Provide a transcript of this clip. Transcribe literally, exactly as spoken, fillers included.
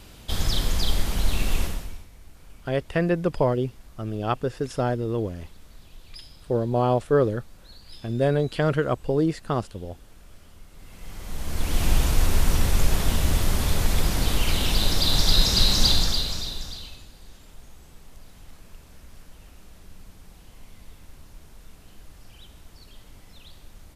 I attended the party on the opposite side of the way, for a mile further, and then encountered a police constable.